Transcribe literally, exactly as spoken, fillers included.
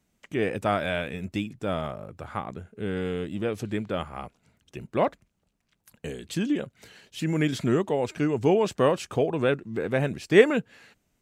at der er en del, der, der har det. Øh, I hvert fald dem, der har stemt blot øh, tidligere. Simon Nielsen Øregård skriver, våger spørger til kort, hvad, hvad han vil stemme.